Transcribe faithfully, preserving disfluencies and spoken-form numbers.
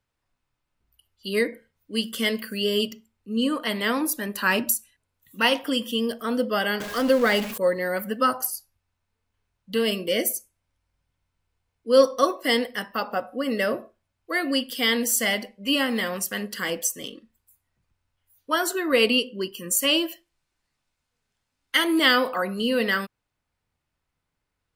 Here, we can create new announcement types by clicking on the button on the right corner of the box. Doing this will open a pop-up window where we can set the announcement type's name. Once we're ready, we can save. And now our new announcement